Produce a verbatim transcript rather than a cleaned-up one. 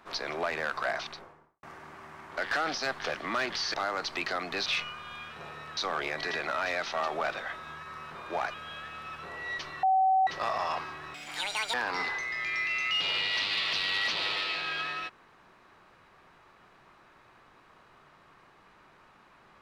in light aircraft. A concept that might see pilots become disoriented in I F R weather. What? Uh-oh. Here we go again.